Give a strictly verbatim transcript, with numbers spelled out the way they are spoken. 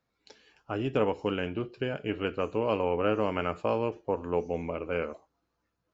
Allí trabajó en la industria y retrató a los obreros amenazados por los bombardeos.